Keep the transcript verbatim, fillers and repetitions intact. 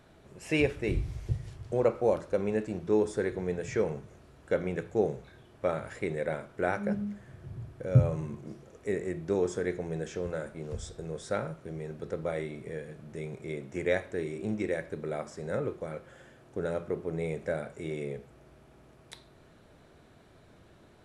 C F T, um rapport que ainda tem duas recomendações que ainda com para generar placa. Um, e, e duas recomendações aqui no no sa, que ainda também tem direta e indireta belasting, no qual quando a proponente é